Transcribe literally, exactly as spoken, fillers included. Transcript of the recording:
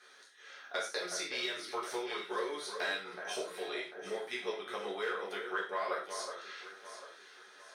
As M C D N's portfolio grows and hopefully more people become aware of their great products,